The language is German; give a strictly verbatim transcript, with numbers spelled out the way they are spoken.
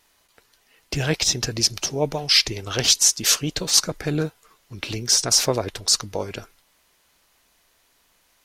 Direkt hinter diesem Torbau stehen rechts die Friedhofskapelle und links das Verwaltungsgebäude.